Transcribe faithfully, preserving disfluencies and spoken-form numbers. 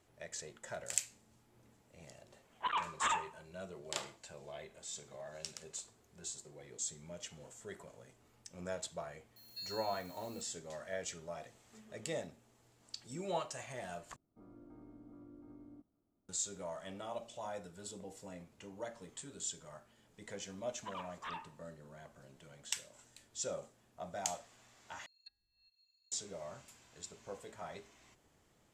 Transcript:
X eight cutter and demonstrate another way to light a cigar, and it's this is the way you'll see much more frequently, and that's by drawing on the cigar as you're lighting. Again, you want to have the cigar and not apply the visible flame directly to the cigar, because you're much more likely to burn your wrapper in doing so. So about a cigar is the perfect height.